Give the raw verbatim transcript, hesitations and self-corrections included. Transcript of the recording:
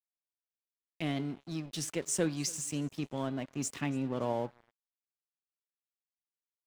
And you just get so used to seeing people in like these tiny little